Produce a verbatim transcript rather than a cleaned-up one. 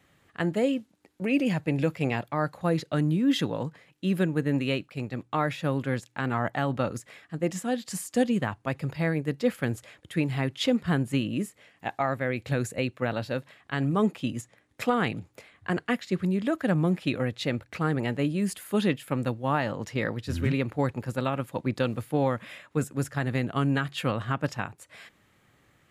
And they really have been looking at are quite unusual, even within the ape kingdom, our shoulders and our elbows. And they decided to study that by comparing the difference between how chimpanzees, uh, our very close ape relative, and monkeys climb. And actually, when you look at a monkey or a chimp climbing, and they used footage from the wild here, which is mm-hmm. really important because a lot of what we'd done before was, was kind of in unnatural habitats.